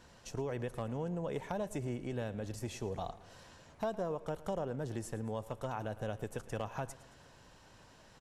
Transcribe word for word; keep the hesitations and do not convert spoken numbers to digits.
المشروع بقانون وإحالته إلى مجلس الشورى. هذا وقد قرر المجلس الموافقة على ثلاثة اقتراحات